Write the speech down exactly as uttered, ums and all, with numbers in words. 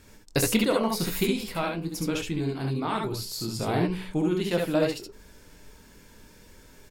Es gibt ja auch noch so Fähigkeiten, wie zum Beispiel ein Animagus zu sein, wo du dich ja vielleicht